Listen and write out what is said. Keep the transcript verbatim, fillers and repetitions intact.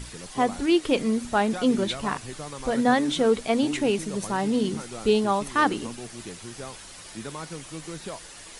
had three kittens by an English cat, but none showed any trace of the Siamese, being all tabby.